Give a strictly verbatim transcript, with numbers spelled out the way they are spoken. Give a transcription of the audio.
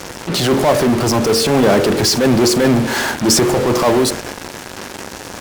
qui, je crois, a fait une présentation il y a quelques semaines, deux semaines, de ses propres travaux.